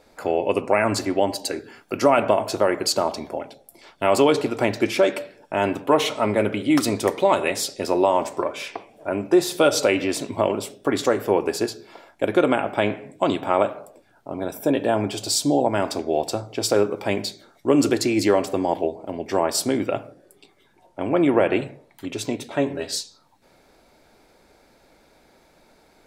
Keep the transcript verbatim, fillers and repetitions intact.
or, or the browns if you wanted to. The dried bark's a very good starting point. Now, as always, give the paint a good shake, and the brush I'm going to be using to apply this is a large brush. And this first stage is, well, it's pretty straightforward, this is. Get a good amount of paint on your palette. I'm going to thin it down with just a small amount of water, just so that the paint runs a bit easier onto the model and will dry smoother. And when you're ready, you just need to paint this